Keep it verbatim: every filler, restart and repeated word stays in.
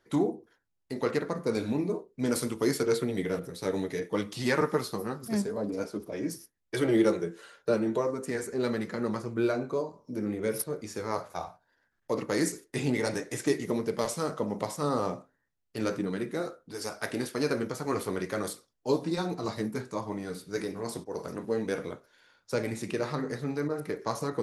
Tú, en cualquier parte del mundo, menos en tu país, eres un inmigrante. O sea, como que cualquier persona que se Mm. vaya a su país es un inmigrante. O sea, no importa si es el americano más blanco del universo y se va a otro país, es inmigrante. Es que, y como te pasa, como pasa en Latinoamérica, o sea, aquí en España también pasa con los americanos. Odian a la gente de Estados Unidos, de que no la soportan, no pueden verla. O sea, que ni siquiera es, algo- es un tema que pasa